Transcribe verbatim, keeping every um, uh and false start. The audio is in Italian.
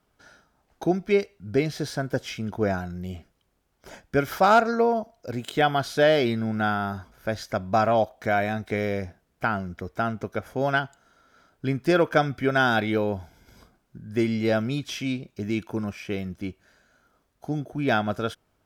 Compie ben sessantacinque anni. Per farlo richiama a sé, in una festa barocca e anche tanto, tanto cafona, l'intero campionario degli amici e dei conoscenti con cui ama trascorrere